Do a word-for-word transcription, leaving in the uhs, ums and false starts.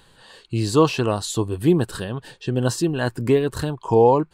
היא זו של הסובבים אתכם, שמנסים לאתגר אתכם כל